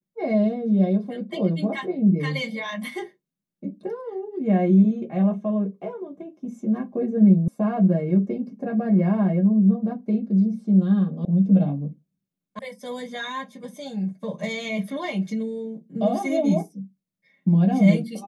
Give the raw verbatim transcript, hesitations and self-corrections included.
É, e aí eu falei, Eu tenho pô, que eu vir vou ca- aprender. calejada. Então, e aí aí ela falou, é, eu não tenho que ensinar coisa nenhuma, Sada, eu tenho que trabalhar, eu não, não dá tempo de ensinar. Nossa, muito brava. A pessoa já, tipo assim, fo- é fluente no, no Aham, serviço. mora onde? Gente,